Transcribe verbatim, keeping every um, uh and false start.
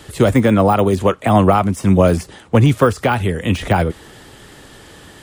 to, I think, in a lot of ways, what Allen Robinson was when he first got here in Chicago.